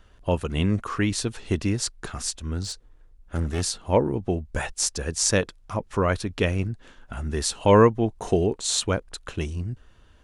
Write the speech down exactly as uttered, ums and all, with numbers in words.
of an increase of hideous customers, and this horrible bedstead set upright again, and this horrible court swept clean,